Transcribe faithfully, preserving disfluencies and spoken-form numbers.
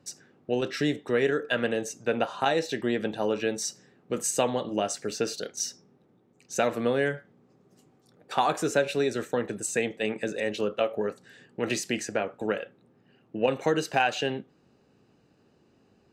will achieve greater eminence than the highest degree of intelligence with somewhat less persistence. Sound familiar? Cox essentially is referring to the same thing as Angela Duckworth when she speaks about grit. One part is passion,